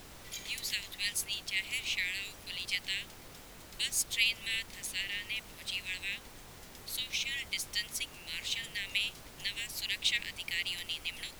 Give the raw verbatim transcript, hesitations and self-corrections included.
New south વેલ્સની જાહેર શાળાઓ ખુલી જતા બસ ટ્રેનમાં ધસારાને પહોંચી વળવા સોશિયલ ડિસ્ટન્સિંગ માર્શલ નામે નવા સુરક્ષા અધિકારીઓની નિમણૂક.